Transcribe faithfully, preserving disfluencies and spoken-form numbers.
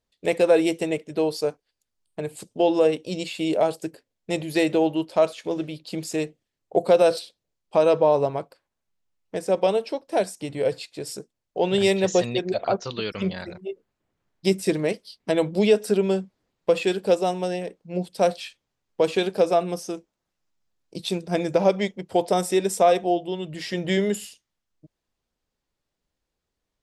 Ne kadar yetenekli de olsa, hani futbolla ilişiği artık ne düzeyde olduğu tartışmalı bir kimse o kadar para bağlamak. Mesela bana çok ters geliyor açıkçası. Onun Yani yerine başarılı kesinlikle aktif katılıyorum yani. kimseyi getirmek, hani bu yatırımı başarı kazanmaya muhtaç, başarı kazanması için hani daha büyük bir potansiyele sahip olduğunu düşündüğümüz